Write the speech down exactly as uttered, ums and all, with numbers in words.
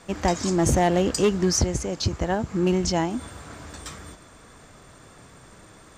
ताकि मसाले एक दूसरे से अच्छी तरह मिल जाएं।